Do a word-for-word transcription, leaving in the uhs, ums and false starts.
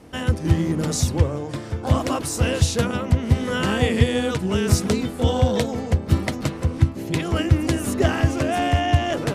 In a swirl of obsession, I helplessly fall.